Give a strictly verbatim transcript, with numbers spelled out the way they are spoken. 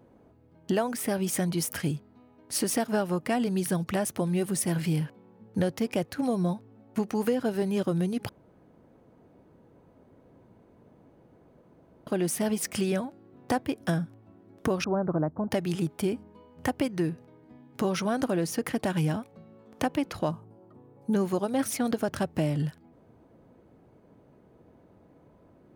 Langue Service Industrie. Ce serveur vocal est mis en place pour mieux vous servir. Notez qu'à tout moment, vous pouvez revenir au menu Pour le service client, tapez un. Pour joindre la comptabilité, tapez deux. Pour joindre le secrétariat, tapez trois. Nous vous remercions de votre appel.